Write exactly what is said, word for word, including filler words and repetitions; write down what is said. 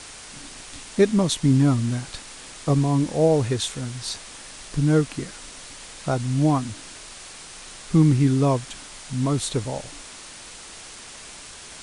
It must be known that, among all his friends, Pinocchio had one whom he loved most of all.